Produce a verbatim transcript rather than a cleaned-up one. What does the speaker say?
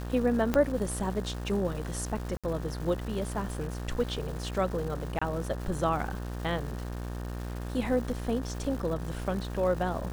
He remembered with a savage joy the spectacle of his would-be assassins twitching and struggling on the gallows at Pizarra, and he heard the faint tinkle of the front door bell,